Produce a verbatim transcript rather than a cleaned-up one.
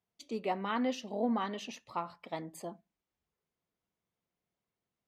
die germanisch-romanische Sprachgrenze.